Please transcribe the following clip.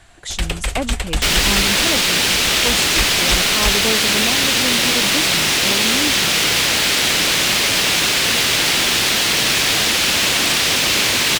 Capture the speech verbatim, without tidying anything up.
education, and intelligence were strictly on a par with those of a language in business or amusement.